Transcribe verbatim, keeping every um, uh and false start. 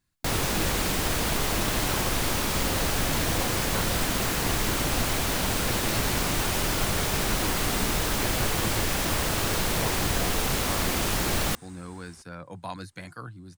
Know as uh, Obama's banker. He was